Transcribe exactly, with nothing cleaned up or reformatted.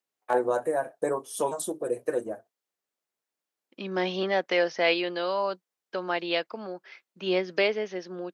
al batear, pero son las superestrellas. Imagínate, o sea, y uno tomaría como diez veces, es mucho